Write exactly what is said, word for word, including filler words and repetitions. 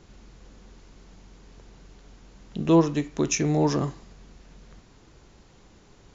дождик почему же